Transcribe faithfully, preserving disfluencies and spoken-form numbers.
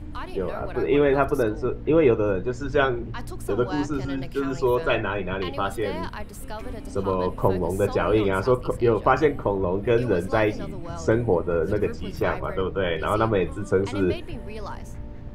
有啊，不，因为他不能说，因为有的人就是像有的故事是，就是说在哪里哪里发现什么恐龙的脚印啊，说有发现恐龙跟人在一起生活的那个迹象嘛，对不对？然后他们也自称是